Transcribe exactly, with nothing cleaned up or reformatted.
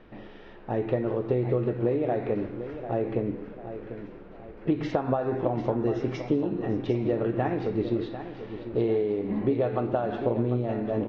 I can rotate all the players. I can, I can, I can pick somebody from from the sixteen and change every time. So this is a big advantage for me and. and